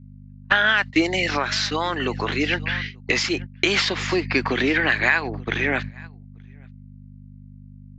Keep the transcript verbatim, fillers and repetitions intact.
Ah, tienes razón, lo corrieron. Es decir, eso fue que corrieron a Gago, corrieron a